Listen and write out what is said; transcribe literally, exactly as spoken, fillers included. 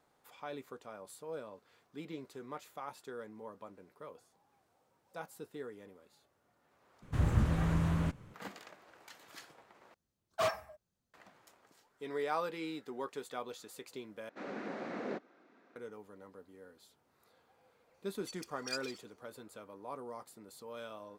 highly fertile soil, leading to much faster and more abundant growth. That's the theory anyways. In reality, the work to establish the sixteen bed spread over a number of years. This was due primarily to the presence of a lot of rocks in the soil